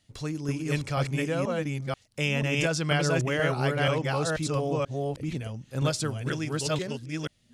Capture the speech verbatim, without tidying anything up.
completely incognito, and, and it doesn't matter where I go. Most people, you know, unless they're really looking,